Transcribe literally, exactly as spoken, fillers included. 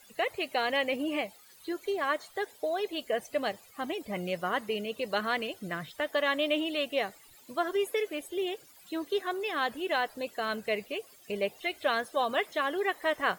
का ठिकाना नहीं है, क्योंकि आज तक कोई भी कस्टमर हमें धन्यवाद देने के बहाने नाश्ता कराने नहीं ले गया, वह भी सिर्फ इसलिए क्योंकि हमने आधी रात में काम करके इलेक्ट्रिक ट्रांसफार्मर चालू रखा था।